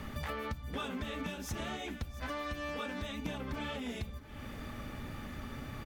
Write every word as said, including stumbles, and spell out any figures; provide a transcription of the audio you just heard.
What a man gotta say? What a man gotta pray?